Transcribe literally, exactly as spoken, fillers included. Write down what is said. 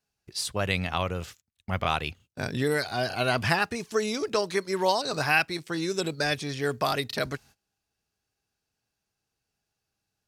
sweating out of my body. Uh, you're, I, and I'm happy for you. Don't get me wrong. I'm happy for you that it matches your body temperature.